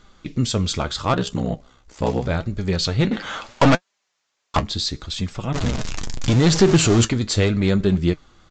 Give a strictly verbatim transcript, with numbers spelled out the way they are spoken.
dem som en slags rettesnor for, hvor verden bevæger sig hen, og man kan fremtidssikre sin forretning. I næste episode skal vi tale mere om den virkelighed,